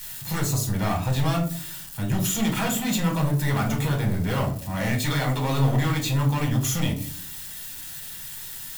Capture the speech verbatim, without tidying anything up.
프로였었습니다. 하지만 육 순위, 팔 순위 지명권 획득에 만족해야 됐는데요. 어, 엘지가 양도받은 오리온의 지명권은 육 순위.